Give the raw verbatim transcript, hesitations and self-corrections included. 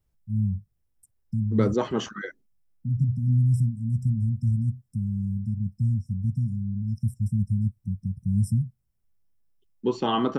مم. طب بقت زحمة شوية. ممكن تقول لي مثلا أماكن أنت هناك آه، جربتها وحبيتها، أو مواقف حصلت هناك كانت كويسة؟ بص أنا عامة